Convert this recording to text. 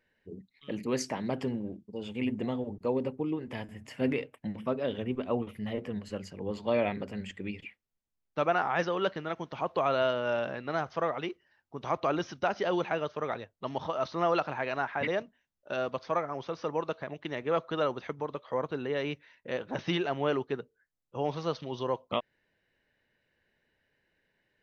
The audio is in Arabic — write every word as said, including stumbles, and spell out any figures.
مم. التويست عامة وتشغيل الدماغ والجو ده كله، انت هتتفاجئ مفاجأة غريبة قوي في نهاية المسلسل. هو صغير عامة مش كبير. طب انا عايز اقول لك ان انا كنت حاطه على ان انا هتفرج عليه. كنت حاطه على الليست بتاعتي اول حاجه هتفرج عليها لما خ... اصل انا اقول لك على حاجه. انا حاليا آه، بتفرج على مسلسل برضك ممكن يعجبك كده لو بتحب برضك حوارات اللي هي ايه، آه، غسيل الاموال وكده. هو مسلسل اسمه اوزراك.